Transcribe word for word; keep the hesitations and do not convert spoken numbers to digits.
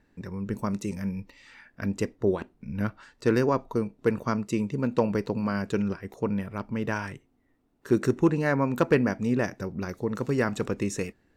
แต่มันเป็นความจริงอันอันเจ็บปวดนะจะเรียกว่าเป็นความจริงที่มันตรงไปตรงมาจนหลายคนเนี่ยรับไม่ได้คือคือพูดง่ายๆว่ามันก็เป็นแบบนี้แหละแต่หลายคนก็พยายามจะปฏิเสธ